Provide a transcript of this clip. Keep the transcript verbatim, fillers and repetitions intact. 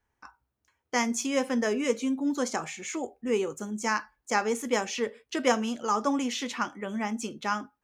但七月份的月均工作小时数略有增加。贾维斯表示，这表明劳动力市场仍然紧张。